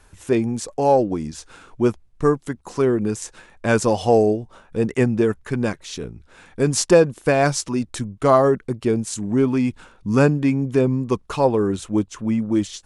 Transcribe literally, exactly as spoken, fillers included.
things always with perfect clearness as a whole and in their connection, and steadfastly to guard against really lending them the colors which we wish